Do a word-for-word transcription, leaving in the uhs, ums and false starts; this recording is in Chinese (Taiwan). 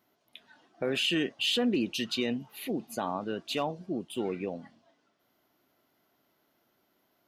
而是生理之间复杂的交互作用。